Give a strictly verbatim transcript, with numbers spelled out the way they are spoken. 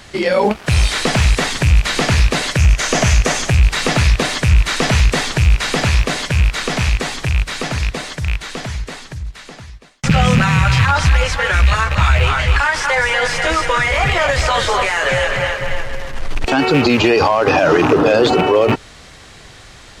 Yo. Lounge, house basement, or block party, car stereo, stoop, or any other social gathering. Phantom D J Hard Harry prepares the broad